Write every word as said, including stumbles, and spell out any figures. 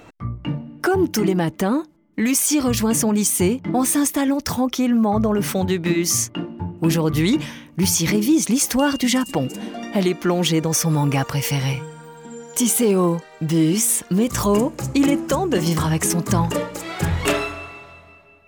Comme tous les matins, Lucie rejoint son lycée en s'installant tranquillement dans le fond du bus. Aujourd'hui, Lucie révise l'histoire du Japon. Elle est plongée dans son manga préféré. Tisséo, bus, métro, il est temps de vivre avec son temps.